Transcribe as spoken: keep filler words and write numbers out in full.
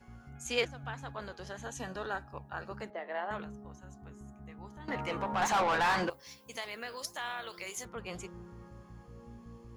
Sí, eso pasa cuando tú estás haciendo la, algo que te agrada o las cosas pues que te gustan, el tiempo pasa volando. Y también me gusta lo que dices porque en sí